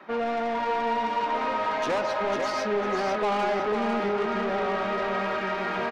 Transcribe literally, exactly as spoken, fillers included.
Just what sin have I been guilty of?